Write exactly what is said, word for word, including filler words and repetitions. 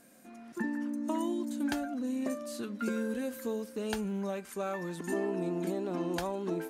Ultimately, it's a beautiful thing, like flowers blooming in a lonely